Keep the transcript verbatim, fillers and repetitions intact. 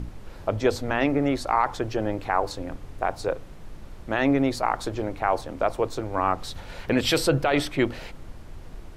of just manganese, oxygen, and calcium. That's it. Manganese, oxygen, and calcium. That's what's in rocks. And it's just a dice cube.